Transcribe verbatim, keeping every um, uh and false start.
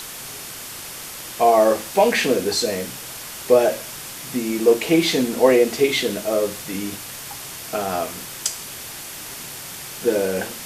are functionally the same, but the location orientation of the um, the